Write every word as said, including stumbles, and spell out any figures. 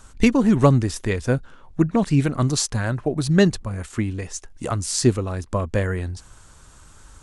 People who run this theatre would not even understand what was meant by a free list, the uncivilized barbarians.